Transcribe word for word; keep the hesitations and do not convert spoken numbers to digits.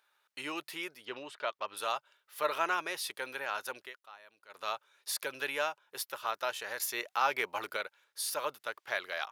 यूथिद यमूस का कब्जा फरगना में सिकंदर आजम के कायम करदा सिकंदरिया इस्तिखाता शहर से आगे बढ़कर सगद तक फैल गया।